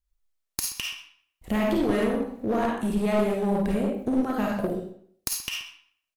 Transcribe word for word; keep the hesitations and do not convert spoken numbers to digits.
Rangi mwerũ wa iria rĩa ng'ombe umaga kũ?